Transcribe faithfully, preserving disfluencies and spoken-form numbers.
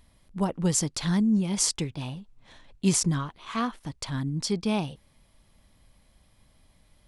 What was a ton yesterday is not half a ton today.